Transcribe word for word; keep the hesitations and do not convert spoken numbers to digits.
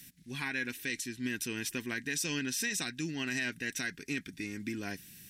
how that affects his mental and stuff like that. So in a sense, I do want to have that type of empathy and be like,